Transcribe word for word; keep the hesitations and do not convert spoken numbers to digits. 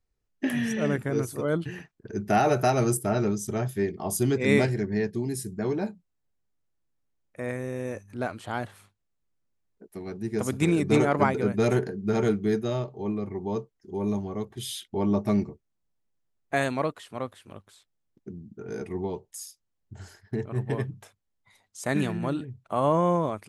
اسالك انا بس سؤال. تعالى تعالى بس تعالى بس رايح فين؟ عاصمة ايه؟ المغرب هي تونس الدولة. آه لا مش عارف. طب اديك طب اسهل، اديني اديني الدار اربع اجابات. الدار الدار البيضاء ولا الرباط ولا مراكش ولا طنجة؟ آه مراكش مراكش مراكش. الرباط. الرباط. ثانية امال اه.